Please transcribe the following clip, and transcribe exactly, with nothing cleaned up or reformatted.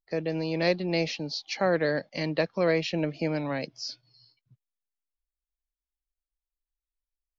in the United Nations Charter and Declaration of Human Rights.